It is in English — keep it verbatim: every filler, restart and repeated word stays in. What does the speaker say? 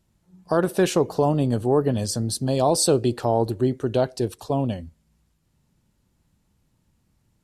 Artificial cloning of organisms may also be called reproductive cloning.